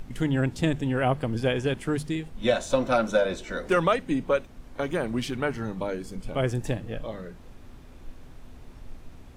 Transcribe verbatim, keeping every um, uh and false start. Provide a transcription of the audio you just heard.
between your intent and your outcome. Is that is that true, Steve? Yes, sometimes that is true. There might be, but again, we should measure him by his intent. By his intent, yeah. All right.